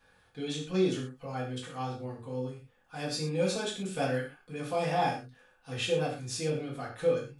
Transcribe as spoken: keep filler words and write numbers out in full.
"Do as you please," replied Mister Osborne coldly. "I have seen no such Confederate, but if I had, I should have concealed him if I could.